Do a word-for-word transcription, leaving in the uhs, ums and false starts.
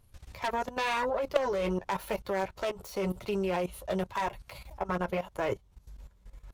Cafodd naw oedolyn a phedwar plentyn driniaeth yn y parc am anafiadau.